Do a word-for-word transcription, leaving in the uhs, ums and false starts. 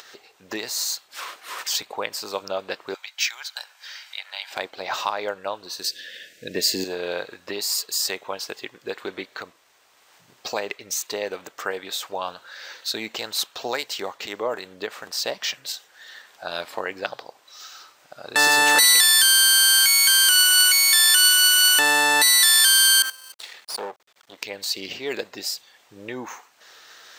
this sequences of notes that will be chosen, and if I play higher note, this is this is uh, this sequence that it, that will be played instead of the previous one. So you can split your keyboard in different sections. Uh, for example, uh, this is interesting. So you can see here that this new